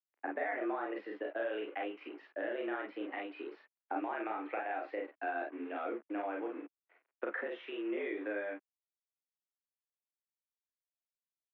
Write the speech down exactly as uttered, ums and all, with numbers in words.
And bearing in mind this is the early eighties, early nineteen eighties, and my mum flat out said, uh, no, no I wouldn't. Because she knew the